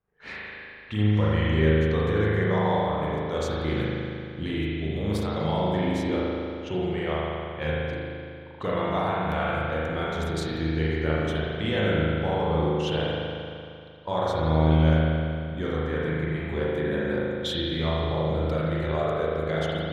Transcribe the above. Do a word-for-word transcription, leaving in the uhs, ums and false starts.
Kimppa niin, että tota, tietenkin rahaa on niin tässäkin liikkuu. Mun mielestä aika maltillisia summia, että kun mä vähän näen, että Manchester City teki tämmöisen pienen palveluksen Arsenalille, jota tietenkin niin kuin entinen City-apuvalmentaja Mikel Arteta käskytti